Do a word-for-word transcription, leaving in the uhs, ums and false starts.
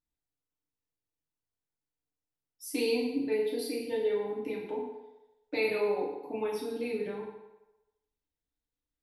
Sí, de hecho sí, ya llevo un tiempo, pero como es un libro,